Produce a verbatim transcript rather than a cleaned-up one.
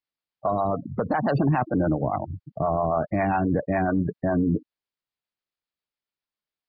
Uh, but that hasn't happened in a while. Uh, and, and, and